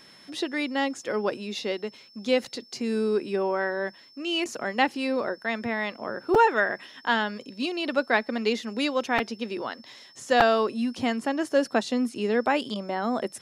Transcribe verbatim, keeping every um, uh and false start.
should read next, or what you should gift to your niece or nephew or grandparent or whoever. Um, if you need a book recommendation, we will try to give you one. So you can send us those questions either by email. It's